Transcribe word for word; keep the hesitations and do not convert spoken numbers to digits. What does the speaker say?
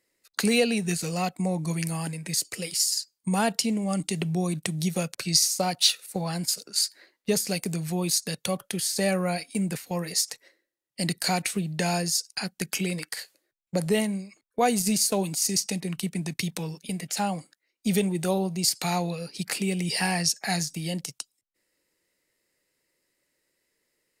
Clearly, there's a lot more going on in this place. Martin wanted Boyd to give up his search for answers, just like the voice that talked to Sarah in the forest and Katri does at the clinic. But then, why is he so insistent on keeping the people in the town, even with all this power he clearly has as the entity?